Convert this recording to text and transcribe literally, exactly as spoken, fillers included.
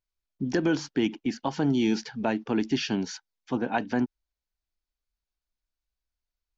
Doublespeak is often used by politicians for their advantage.